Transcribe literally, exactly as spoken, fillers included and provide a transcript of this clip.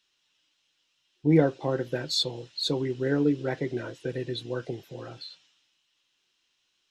We are part of that soul, so we rarely recognize that it is working for us.